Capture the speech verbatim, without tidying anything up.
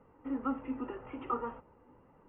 It is those people that teach others